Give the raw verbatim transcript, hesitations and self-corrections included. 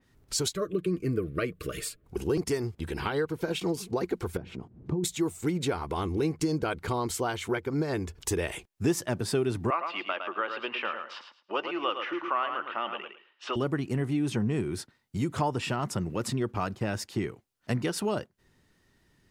So start looking in the right place. With LinkedIn, you can hire professionals like a professional. Post your free job on linkedin.com slash recommend today. This episode is brought to you by Progressive Insurance. Whether you love true crime or comedy, celebrity interviews or news, you call the shots on what's in your podcast queue. And guess what?